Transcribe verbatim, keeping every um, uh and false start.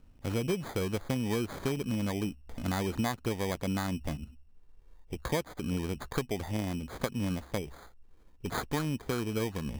As I did so, the thing whiz straight at me in a leap, and I was knocked over like a ninepin. It clutched at me with its crippled hand and struck me in the face. Its spring carried it over me.